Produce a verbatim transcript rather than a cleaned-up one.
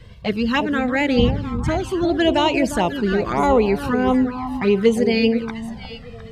If you haven't already, tell us a little bit about yourself, who you are, where you're from, are you visiting?